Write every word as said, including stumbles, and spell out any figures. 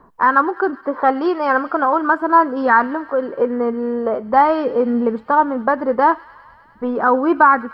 انا ممكن تخليني يعني ممكن اقول مثلا يعلمكم ال- ان ال- ده اللي بيشتغل من بدري ده بيقويه بعد